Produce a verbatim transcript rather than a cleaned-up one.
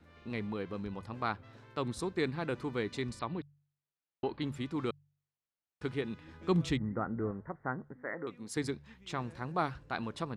ngày mười và mười một tháng ba. Tổng số tiền hai đợt thu về trên sáu mươi bộ kinh phí thu được. Thực hiện công trình đoạn đường thắp sáng sẽ được xây dựng trong tháng ba tại một trăm phần trăm